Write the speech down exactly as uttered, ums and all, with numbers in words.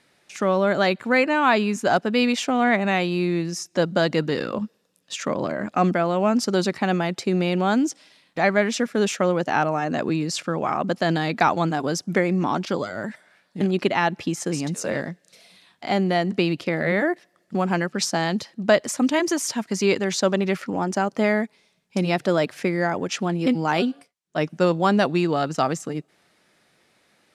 stroller. Like right now I use the UPPAbaby stroller and I use the Bugaboo stroller, umbrella one. So those are kind of my two main ones. I registered for the stroller with Adeline that we used for a while, but then I got one that was very modular yeah. and you could add pieces to it. And then baby carrier, one hundred percent. But sometimes it's tough because there's so many different ones out there and you have to like figure out which one you and, like. Like the one that we love is obviously